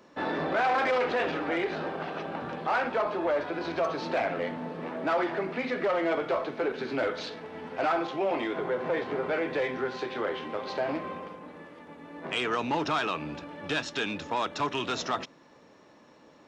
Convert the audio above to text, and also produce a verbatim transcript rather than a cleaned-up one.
May I have your attention, please? I'm Doctor West, but this is Doctor Stanley. Now, we've completed going over Doctor Phillips's notes, and I must warn you that we're faced with a very dangerous situation. Doctor Stanley? A remote island destined for total destruction.